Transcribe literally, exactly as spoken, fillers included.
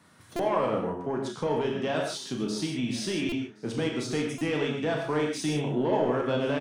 Florida reports COVID deaths to the C D C has made the state's daily death rate seem lower than it